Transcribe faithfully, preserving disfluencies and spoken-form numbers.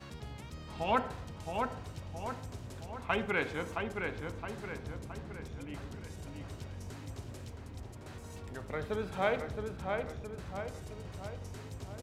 hot, hot, hot, hot, high pressure, high pressure, high pressure, high pressure, leak pressure, leak pressure. Your pressure is high, pressure is high, pressure is high, pressure is high.